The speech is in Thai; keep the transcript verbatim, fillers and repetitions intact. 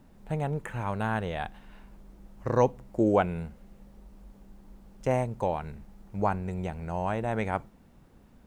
ถ้างั้นคราวหน้าเนี่ยรบกวนแจ้งก่อนวันหนึ่งอย่างน้อยได้ไหมครับ